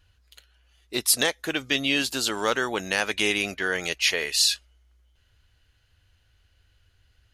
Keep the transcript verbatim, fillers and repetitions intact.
Its neck could have been used as a rudder when navigating during a chase.